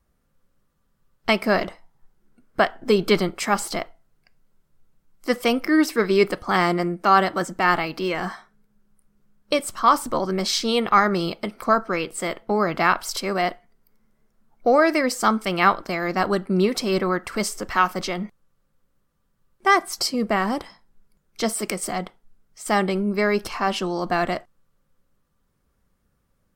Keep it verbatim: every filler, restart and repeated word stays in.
I could, but they didn't trust it. The thinkers reviewed the plan and thought it was a bad idea. It's possible the machine army incorporates it or adapts to it. Or there's something out there that would mutate or twist the pathogen. That's too bad, Jessica said, sounding very casual about it.